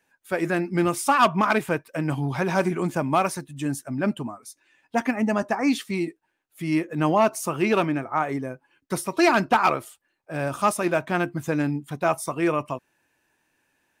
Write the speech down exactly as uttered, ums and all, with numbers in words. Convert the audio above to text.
فإذا من الصعب معرفة أنه هل هذه الأنثى مارست الجنس أم لم تمارس. لكن عندما تعيش في في نواة صغيرة من العائلة تستطيع أن تعرف، خاصة إذا كانت مثلا فتاة صغيرة